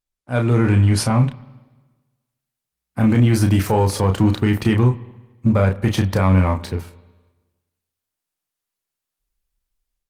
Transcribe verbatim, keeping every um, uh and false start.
I've loaded a new sound. I'm going to use the default sawtooth wavetable, but pitch it down an octave.